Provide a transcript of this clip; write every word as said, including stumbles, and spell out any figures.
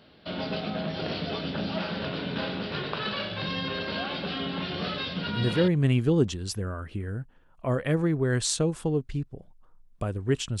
The very many villages there are here are everywhere so full of people, by the richness